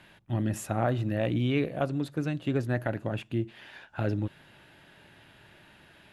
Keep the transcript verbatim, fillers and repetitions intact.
uma mensagem, né? E as músicas antigas, né, cara, que eu acho que as